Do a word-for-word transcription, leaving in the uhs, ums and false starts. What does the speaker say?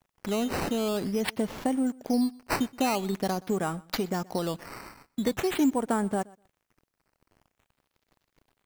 Plus, este felul cum citeau literatura cei de acolo. De ce este importantă